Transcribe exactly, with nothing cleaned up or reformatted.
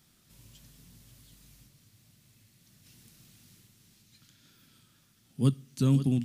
واتقوا